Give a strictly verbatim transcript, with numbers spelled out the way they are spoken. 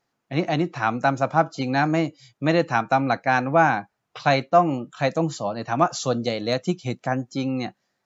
อันนี้อันนี้ถามตามสภาพจริงนะไม่ไม่ได้ถามตามหลักการว่าใครต้องใครต้องสอนเนี่ยถามว่าส่วนใหญ่แล้วที่เหตุการณ์จริงเนี่ย